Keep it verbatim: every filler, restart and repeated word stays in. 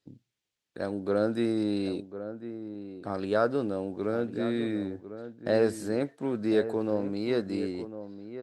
É um É um grande grande aliado não, um aliado não, grande um grande exemplo de economia, exemplo de de economia